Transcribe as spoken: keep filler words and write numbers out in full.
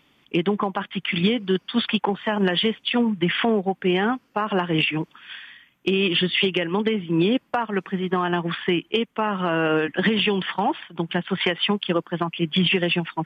et donc en particulier de tout ce qui concerne la gestion des fonds européens par la région. Et je suis également désignée par le président Alain Rousset et par euh, Région de France, donc l'association qui représente les dix-huit régions françaises.